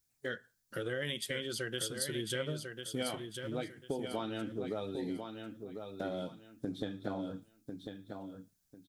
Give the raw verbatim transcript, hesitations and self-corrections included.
Here, are there any changes or additions to the agenda? Yeah, I'd like to pull financials out of the uh, consent calendar. Consent calendar.